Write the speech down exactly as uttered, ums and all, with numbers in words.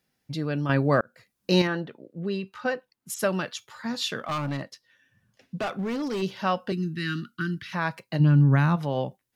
doing my work. And we put so much pressure on it, but really helping them unpack and unravel